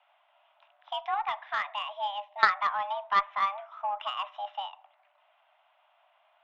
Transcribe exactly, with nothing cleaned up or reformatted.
He told the court that he is not the only person who can access it.